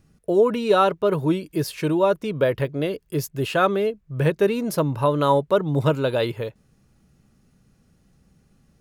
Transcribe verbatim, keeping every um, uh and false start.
ODR पर हुई इस शुरुआती बैठक ने इस दिशा में बेहतरीन संभावनाओं पर मुहर लगाई है।